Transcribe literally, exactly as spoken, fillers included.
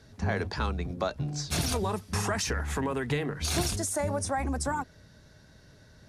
Tired of pounding buttons. There's a lot of pressure from other gamers. Who's to say what's right and what's wrong?